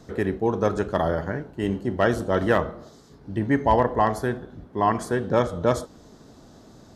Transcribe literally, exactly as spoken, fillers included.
की रिपोर्ट दर्ज कराया है कि इनकी बाईस गाड़ियां डीबी पावर प्लांट से प्लांट से डस्ट डस्ट